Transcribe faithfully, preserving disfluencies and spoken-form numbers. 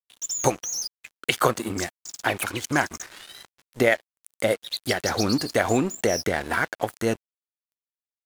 Punkt. Ich konnte ihn mir einfach nicht merken. Der, äh, ja, der Hund, der Hund, der, der lag auf der